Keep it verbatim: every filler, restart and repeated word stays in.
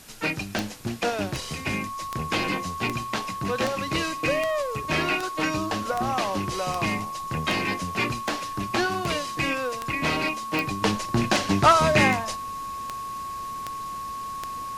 Whatever you do, do, do, Lord, Lord, do it good. All right.